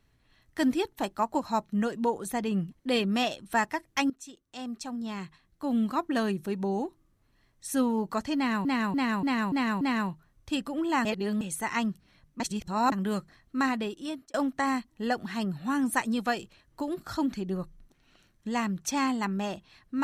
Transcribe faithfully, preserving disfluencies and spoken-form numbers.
Cần thiết phải có cuộc họp nội bộ gia đình để mẹ và các anh chị em trong nhà cùng góp lời với bố. Dù có thế nào, nào, nào, nào, nào, nào, thì cũng là đường để ra anh. Bạch đi thoát được, mà để yên ông ta lộng hành hoang dại như vậy cũng không thể được. Làm cha làm mẹ mà